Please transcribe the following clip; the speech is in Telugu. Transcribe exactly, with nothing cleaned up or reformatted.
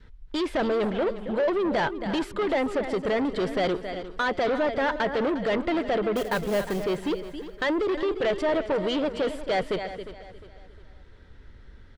ఈ సమయంలో గోవింద డిస్కో డాన్సర్ చిత్రాన్ని చూశారు. ఆ తరువాత అతను గంటల తరబడి అభ్యాసం చేసి అందరికీ ప్రచారపు విహెచ్ఎస్ క్యాసెట్